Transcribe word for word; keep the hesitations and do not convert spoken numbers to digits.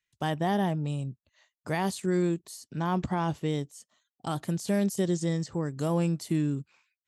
By that, I mean grassroots, nonprofits, uh, concerned citizens who are going to